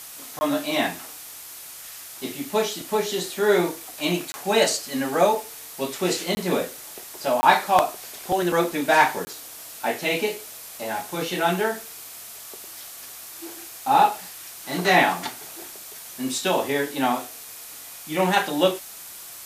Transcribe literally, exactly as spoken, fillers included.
from the end. If you push, push this through, any twist in the rope will twist into it. So I call it pulling the rope through backwards. I take it and I push it under, up and down. And still here, you know, you don't have to look